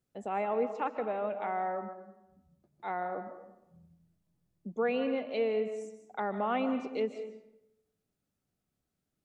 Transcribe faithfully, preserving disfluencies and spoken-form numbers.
as I always talk about, our, our brain is, our mind is